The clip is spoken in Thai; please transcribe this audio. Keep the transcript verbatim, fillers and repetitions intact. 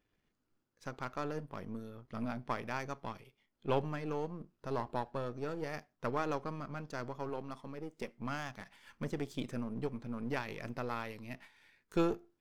สักพักก็เริ่มปล่อยมือหลังๆปล่อยได้ก็ปล่อยล้มไหมล้มถลอกปอกเปิกเยอะแยะแต่ว่าเราก็มั่นใจว่าเขาล้มแล้วเขาไม่ได้เจ็บมากอ่ะไม่ใช่ไปขี่ถนนยุ่งถนนใหญ่อันตรายอย่างเงี้ยคือ